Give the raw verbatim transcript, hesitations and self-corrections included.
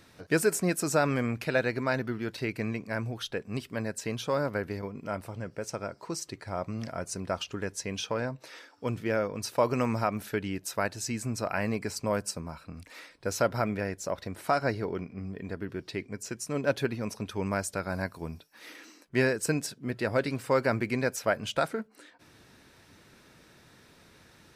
Wir sitzen hier zusammen im Keller der Gemeindebibliothek in Linkenheim-Hochstetten, nicht mehr in der Zehnscheuer, weil wir hier unten einfach eine bessere Akustik haben als im Dachstuhl der Zehnscheuer. Und wir uns vorgenommen haben, für die zweite Season so einiges neu zu machen. Deshalb haben wir jetzt auch den Pfarrer hier unten in der Bibliothek mitsitzen und natürlich unseren Tonmeister Rainer Grund. Wir sind mit der heutigen Folge am Beginn der zweiten Staffel.